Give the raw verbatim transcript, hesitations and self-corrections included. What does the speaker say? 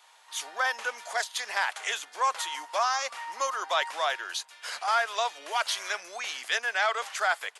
This random question hat is brought to you by motorbike riders. I love watching them weave in and out of traffic.